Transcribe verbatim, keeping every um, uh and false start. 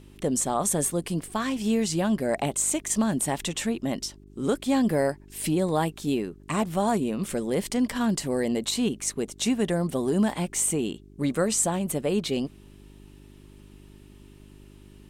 themselves as looking five years younger at six months after treatment. Look younger, feel like you. Add volume for lift and contour in the cheeks with Juvederm Voluma X C. Reverse signs of aging.